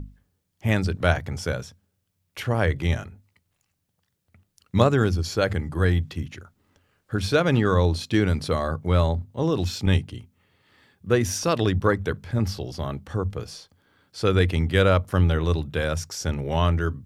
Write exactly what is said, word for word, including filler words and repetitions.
hands it back and says, "Try again." Mother is a second grade teacher. Her seven-year-old students are, well, a little sneaky. They subtly break their pencils on purpose so they can get up from their little desks and wander